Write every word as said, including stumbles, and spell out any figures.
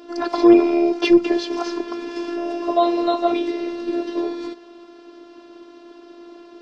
ここに休憩します。カバンの中身で言うと